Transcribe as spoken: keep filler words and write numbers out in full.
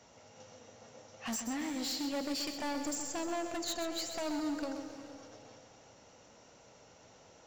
А знаешь, я досчитал до самого большого числа многого.